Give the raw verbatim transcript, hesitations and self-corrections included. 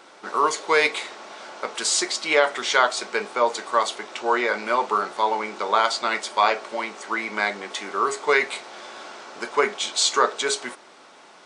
An earthquake. Up to sixty aftershocks have been felt across Victoria and Melbourne following the last night's five point three magnitude earthquake. The quake struck just before